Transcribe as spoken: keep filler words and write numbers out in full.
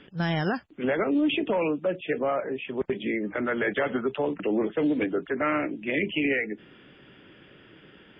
나야라 내가 무시 돌다 제바 시부지 간다 레자도 돌도 좀 좀 되다 개기에